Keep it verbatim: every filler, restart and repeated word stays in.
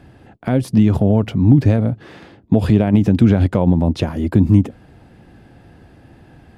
uit die je gehoord moet hebben. Mocht je daar niet aan toe zijn gekomen, want ja, je kunt niet